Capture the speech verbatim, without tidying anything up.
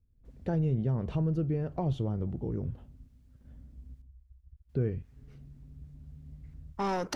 概念一样，他们这边二十万都不够用的。对。哦，